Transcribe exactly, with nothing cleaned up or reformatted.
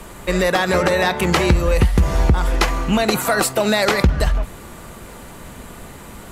And that I know that I can be with. Uh, money first on that Richter.